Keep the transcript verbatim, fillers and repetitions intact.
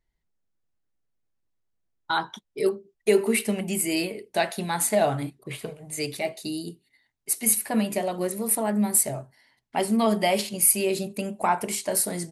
Aqui, eu, eu costumo dizer, tô aqui em Maceió, né? Costumo dizer que aqui, especificamente em Alagoas, eu vou falar de Maceió. Mas no Nordeste em si, a gente tem quatro estações